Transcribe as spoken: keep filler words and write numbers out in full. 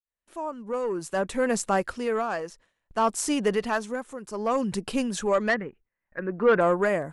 Fond Rose, thou turnest thy clear eyes, thou'lt see that it has reference alone to kings who are many, and the good are rare.